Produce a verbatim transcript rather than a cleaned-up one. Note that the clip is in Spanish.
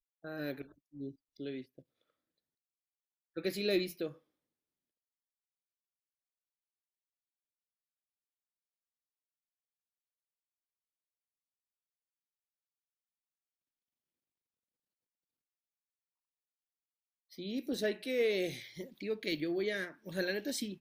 Ah, creo que sí, lo he visto. Creo que sí lo he visto. Sí, pues hay que, digo que yo voy a, o sea, la neta sí,